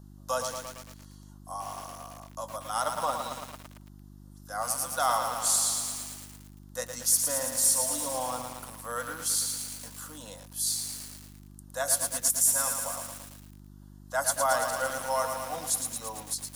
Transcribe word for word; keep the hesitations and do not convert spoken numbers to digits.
budget uh, of a lot of money, thousands of dollars, that they spend solely on converters and preamps. That's what gets the sound quality. That's why it's very hard for home studios